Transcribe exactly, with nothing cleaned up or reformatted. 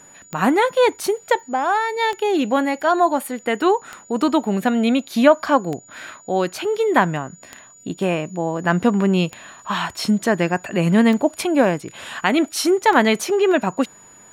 만약에 진짜 만약에 이번에 까먹었을 때도 오도도공삼님이 기억하고 어, 챙긴다면 이게 뭐 남편분이 아 진짜 내가 내년엔 꼭 챙겨야지 아니면 진짜 만약에 챙김을 받고